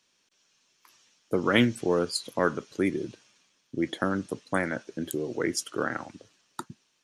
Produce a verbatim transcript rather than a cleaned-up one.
The rainforests are depleted; we turned the planet into a waste ground.